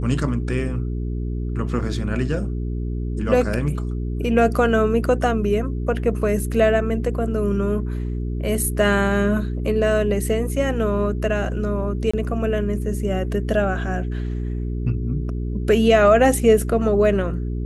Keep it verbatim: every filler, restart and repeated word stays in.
Únicamente lo profesional y ya, y lo Lo, ec- académico. y lo económico también, porque pues claramente cuando uno está en la adolescencia no, tra- no tiene como la necesidad de trabajar. Ujú. Y ahora sí es como, bueno.